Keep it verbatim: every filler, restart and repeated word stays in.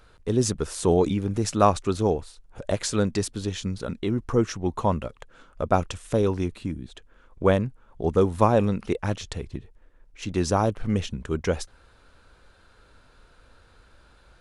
Elizabeth saw even this last resource, her excellent dispositions and irreproachable conduct, about to fail the accused, when, although violently agitated, she desired permission to address